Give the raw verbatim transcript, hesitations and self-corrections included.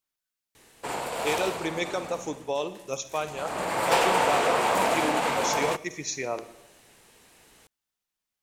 Era el primer camp de futbol d'Espanya que comptava amb il·luminació artificial.